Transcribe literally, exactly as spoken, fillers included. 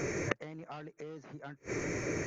At any early age, he